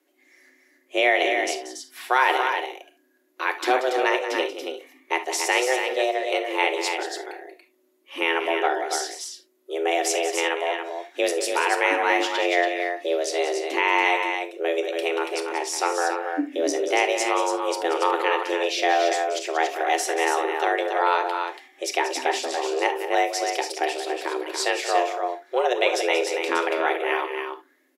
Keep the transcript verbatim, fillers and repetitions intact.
Here it is, Friday, October the nineteenth, at the Sanger Theater in Hattiesburg. Hannibal Buress. You may have seen Hannibal. He was in Spider-Man last year. He was in Tag, the movie that came out this past summer. He was in Daddy's Home. He's been on all kinds of T V shows. He used to write for S N L and thirty Rock. He's got specials on Netflix. He's got specials on Comedy Central. One of the biggest names in comedy right now.